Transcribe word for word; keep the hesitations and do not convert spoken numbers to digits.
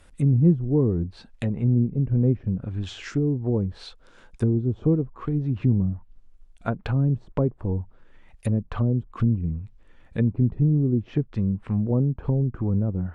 In his words, and in the intonation of his shrill voice, there was a sort of crazy humor, at times spiteful, and at times cringing, and continually shifting from one tone to another.